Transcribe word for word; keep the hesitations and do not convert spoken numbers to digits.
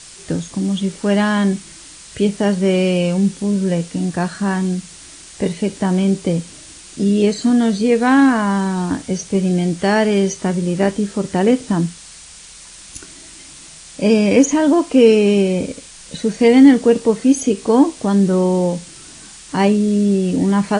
como si fueran piezas de un puzzle que encajan perfectamente, y eso nos lleva a experimentar estabilidad y fortaleza. Eh, es algo que sucede en el cuerpo físico cuando hay una falta